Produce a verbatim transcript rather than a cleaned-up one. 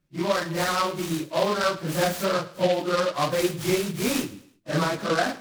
You are now the owner, possessor, holder of a J D. Am I correct?